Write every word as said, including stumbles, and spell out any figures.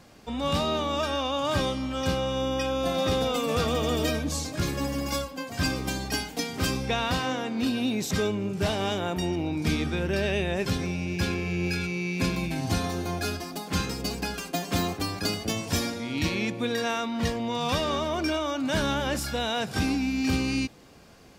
Μόνος κανείς κοντά μου μη βρεθεί, δίπλα μου μόνο να σταθεί.